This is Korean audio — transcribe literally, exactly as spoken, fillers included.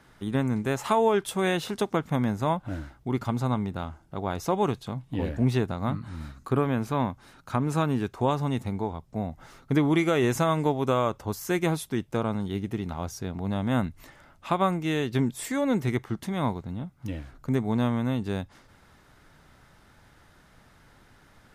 이랬는데 사월 초에 실적 발표하면서 네. 우리 감산합니다라고 아예 써버렸죠. 예. 공시에다가. 음, 음. 그러면서 감산이 이제 도화선이 된 것 같고 근데 우리가 예상한 것보다 더 세게 할 수도 있다라는 얘기들이 나왔어요. 뭐냐면 하반기에 지금 수요는 되게 불투명하거든요. 예. 근데 뭐냐면은 이제